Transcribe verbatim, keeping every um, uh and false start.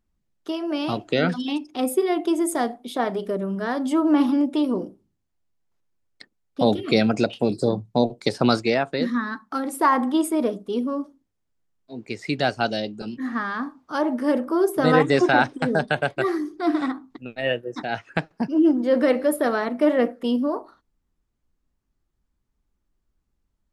कि मैं ओके। मैं ऐसी लड़की से सा- शादी करूंगा जो मेहनती हो। ठीक है। ओके मतलब वो तो ओके, समझ गया फिर। हाँ, और सादगी से रहती हो। ओके, सीधा साधा एकदम। हाँ, और घर को मेरे संवार कर जैसा। रखती हो। मेरे जैसा। जो घर को संवार कर रखती हो।